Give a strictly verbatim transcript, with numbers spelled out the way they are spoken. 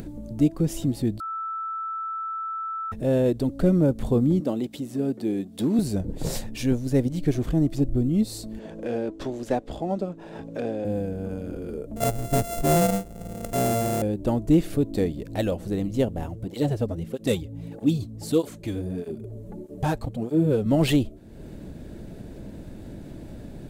d'Eco Sims. Euh, donc comme promis dans l'épisode douze, je vous avais dit que je vous ferai un épisode bonus euh, pour vous apprendre euh, à vous asseoir euh, dans des fauteuils. Alors vous allez me dire, bah on peut déjà s'asseoir dans des fauteuils. Oui, sauf que pas quand on veut manger.